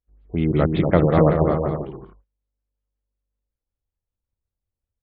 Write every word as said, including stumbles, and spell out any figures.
Y la chica adoraba.